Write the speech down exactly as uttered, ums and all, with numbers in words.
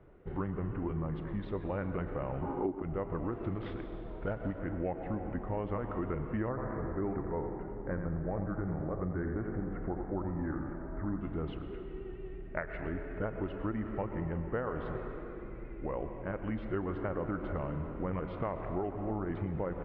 Bring them to a nice piece of land I found, opened up a rift in the sea that we could walk through because I could, and the ark and build a boat, and then wandered an eleven-day distance for forty years through the desert. Actually, that was pretty fucking embarrassing. Well, at least there was that other time when I stopped World War Eighteen by